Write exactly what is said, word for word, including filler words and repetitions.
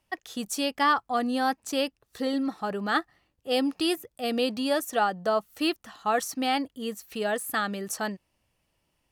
खिचिएका अन्य चेक फिल्महरूमा Empties, Amadeus र the fifth horseman is fear सामेल छन्।